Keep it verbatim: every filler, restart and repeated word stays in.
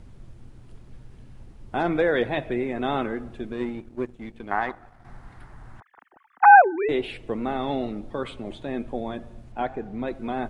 I'm very happy and honored to be with you tonight. I wish, from my own personal standpoint, I could make my